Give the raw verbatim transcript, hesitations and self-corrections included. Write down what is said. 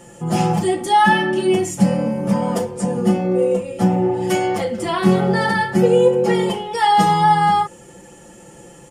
The darkest of what to be, and I'm not peeping.